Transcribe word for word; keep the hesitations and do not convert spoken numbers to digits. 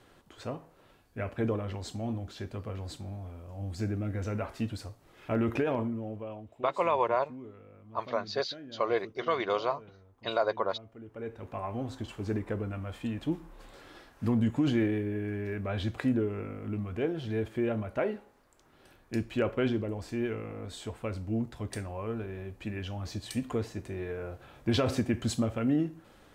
tout ça. Et après, dans l'agencement, donc chez Top Agencement, euh, on faisait des magasins d'arty, tout ça. À Leclerc, on va en cours. Va colaborar amb Francesc Soler i Rovirosa en la décoration. Un peu les palettes auparavant, parce que je faisais les cabanes à ma fille et tout. Donc du coup, j'ai bah, j'ai pris le, le modèle, je l'ai fait à ma taille. Et puis après, j'ai balancé euh, sur Facebook, Rock'n'Roll, et puis les gens, ainsi de suite, quoi. C'était, euh, déjà, c'était plus ma famille.